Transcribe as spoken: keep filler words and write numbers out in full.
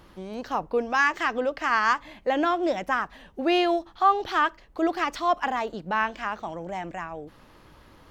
ขอบคุณมากค่ะคุณลูกค้าแล้วนอกเหนือจากวิวห้องพักคุณลูกค้าชอบอะไรอีกบ้างคะของโรงแรมเรา